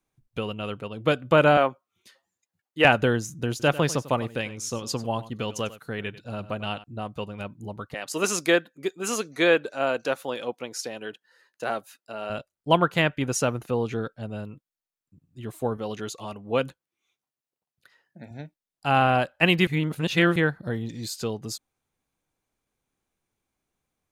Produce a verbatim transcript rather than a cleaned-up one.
build another building. But but uh, yeah, there's there's definitely some funny things, some some wonky builds I've created uh, by not not building that lumber camp. So this is good. This is a good, uh, definitely opening standard to have uh, lumber camp be the seventh villager, and then your four villagers on wood. Mm-hmm. Uh, any do you finish here? Here, or are you, you still this?